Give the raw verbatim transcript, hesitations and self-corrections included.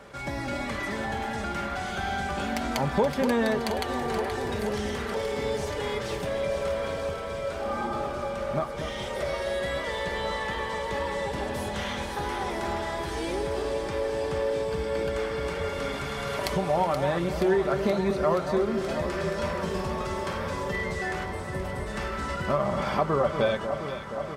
I'm pushing it. No. Come on, man. You serious? I can't use R two? Uh, I'll be right back.